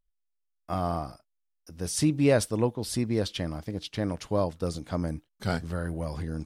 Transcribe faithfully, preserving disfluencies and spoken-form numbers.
uh, the C B S, the local C B S channel, I think it's channel twelve, doesn't come in okay. very well here in